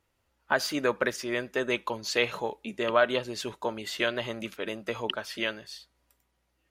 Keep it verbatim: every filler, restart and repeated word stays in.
Ha sido presidente de Consejo y de varias de sus comisiones en diferentes ocasiones.